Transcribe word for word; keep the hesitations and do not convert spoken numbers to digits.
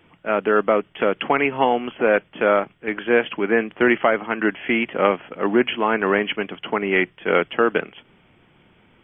Uh, there are about uh, twenty homes that uh, exist within thirty-five hundred feet of a ridgeline arrangement of twenty-eight uh, turbines.